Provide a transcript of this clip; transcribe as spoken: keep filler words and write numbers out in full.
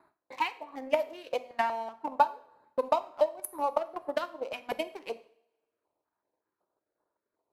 حاجة هنلاقي الكومباوند كومباوند always هو برضه في ضهر مدينة الإبل.